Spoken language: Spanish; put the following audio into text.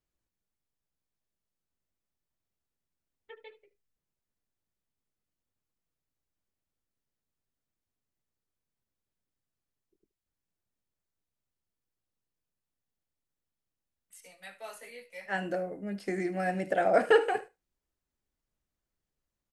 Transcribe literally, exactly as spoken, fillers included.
Sí, me puedo seguir quejando muchísimo de mi trabajo.